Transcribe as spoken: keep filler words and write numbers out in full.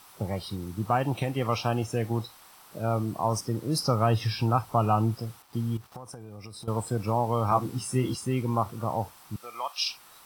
brechen. Die beiden kennt ihr wahrscheinlich sehr gut ähm, aus dem österreichischen Nachbarland. Die Vorzeigeregisseure für Genre haben Ich sehe, ich sehe gemacht oder auch The Lodge.